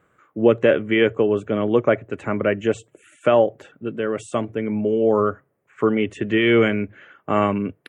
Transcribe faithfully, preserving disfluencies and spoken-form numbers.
what that vehicle was going to look like at the time, but I just felt that there was something more for me to do. And um,